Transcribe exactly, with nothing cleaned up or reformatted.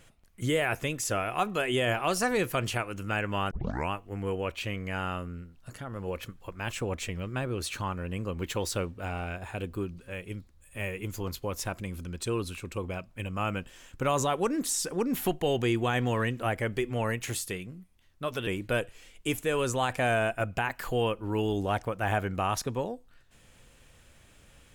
Yeah, I think so. I, but yeah, I was having a fun chat with a mate of mine, right, when we were watching, um, I can't remember what, what match we were watching, but maybe it was China and England, which also uh, had a good uh, in, uh, influence what's happening for the Matildas, which we'll talk about in a moment. But I was like, wouldn't wouldn't football be way more, in, like a bit more interesting? Not that it, but if there was like a, a backcourt rule like what they have in basketball.